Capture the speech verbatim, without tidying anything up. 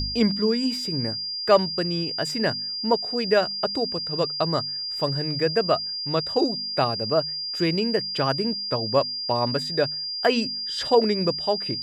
ꯏꯝꯄ꯭ꯂꯣꯌꯤꯁꯤꯡꯅ company ꯑꯁꯤꯅ ꯃꯈꯣꯏꯗ ꯑꯇꯣꯞꯄ ꯊꯕꯛ ꯑꯃ ꯐꯪꯍꯟꯒꯗꯕ ꯃꯊꯧ ꯇꯥꯗꯕ ꯇ꯭ꯔꯦꯅꯤꯡꯗ ꯆꯥꯗꯤꯡ ꯇꯧꯕ ꯄꯥꯝꯕꯁꯤꯗ ꯑꯩ ꯁꯥꯎꯅꯤꯡꯕ ꯐꯥꯎꯈꯤ ꯫